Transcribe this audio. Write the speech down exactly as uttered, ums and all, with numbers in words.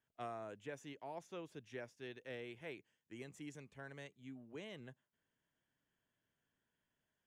Uh, Jesse also suggested a, hey, the in-season tournament, you win